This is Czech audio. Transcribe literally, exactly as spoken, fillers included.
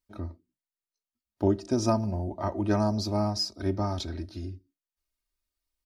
Pojďte za mnou a udělám z vás rybáře lidí.